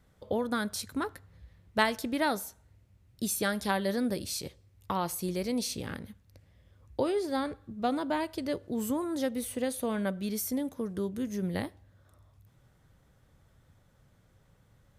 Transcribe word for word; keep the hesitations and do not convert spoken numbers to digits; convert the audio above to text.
Oradan çıkmak belki biraz isyankarların da işi, asilerin işi yani. O yüzden bana belki de uzunca bir süre sonra birisinin kurduğu bu cümle